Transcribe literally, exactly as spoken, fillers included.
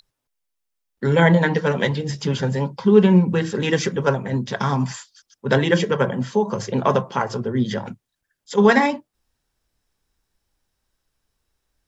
learning and development institutions, including with leadership development, um, with a leadership development focus in other parts of the region. So when I